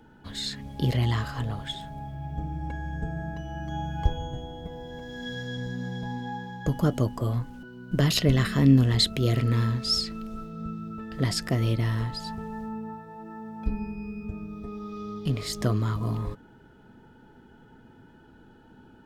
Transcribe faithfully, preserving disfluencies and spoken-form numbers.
y relájalos. Poco a poco vas relajando las piernas, las caderas, el estómago,